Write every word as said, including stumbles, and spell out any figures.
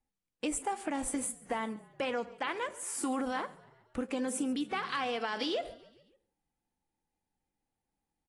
Esta frase es tan, pero tan absurda porque nos invita a evadir